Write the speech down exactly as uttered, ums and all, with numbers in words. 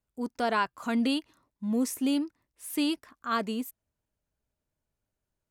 उत्तराखण्डी, मुस्लिम, सिख आदि